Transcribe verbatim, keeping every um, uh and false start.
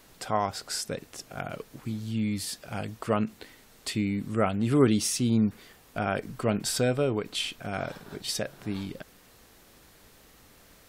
tasks that uh, we use uh, Grunt to run. You've already seen uh, Grunt server, which uh, which set the